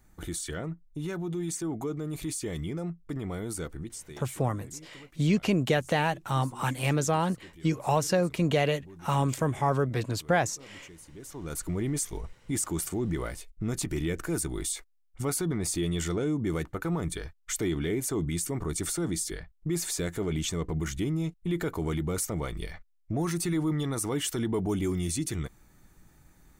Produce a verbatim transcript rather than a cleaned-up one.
У христиан я буду, если угодно, не христианином, понимаю заповедь стоящего. Performance. You can get that um, on Amazon. You also can get it um, from Harvard Business Press. Солдатскому ремеслу, искусству убивать. Но теперь я отказываюсь. В особенности я не желаю убивать по команде, что является убийством против совести, без всякого личного побуждения или какого-либо основания. Можете ли вы мне назвать что-либо более унизительное?